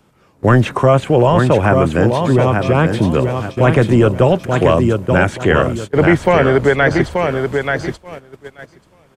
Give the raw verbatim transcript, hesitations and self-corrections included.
Orange Cross will also Orange have Cross events throughout have Jacksonville, events throughout like at the Adult like Club at the adult Mascaras. It'll be fun. It'll be a nice fun. It'll be a nice fun. It'll be a nice fun.